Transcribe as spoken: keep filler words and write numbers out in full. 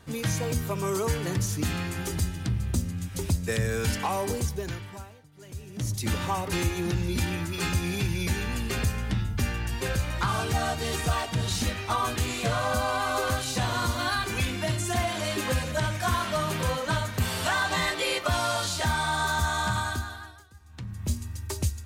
Me safe from a rolling sea. There's always been a quiet place to harbor you and me. Our love is like a ship on the ocean. We've been sailing with a cargo full of love and devotion.